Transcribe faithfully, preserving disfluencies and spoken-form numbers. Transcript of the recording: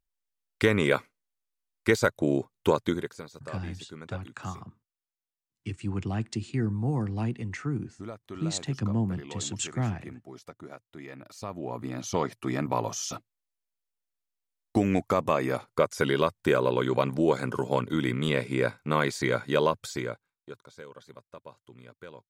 Kenia, kesäkuu tuhatyhdeksänsataaviisikymmentäyksi. If you would like to hear more Light and Truth, please take a moment to subscribe. Kyhättyjen savuavien soihtujen valossa. Kungu Kabaja katseli lattialla lojuvan vuohenruhon yli miehiä, naisia ja lapsia, jotka seurasivat tapahtumia pelokkaasti.